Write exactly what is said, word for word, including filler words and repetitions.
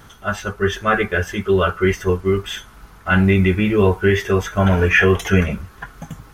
Isoprismatic acicular crystal groups and individual crystals commonly show twinning.